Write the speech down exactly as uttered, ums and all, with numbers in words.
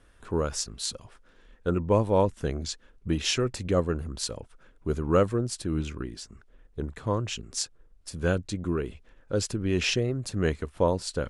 caress himself, and above all things be sure to govern himself with reverence to his reason and conscience to that degree as to be ashamed to make a false step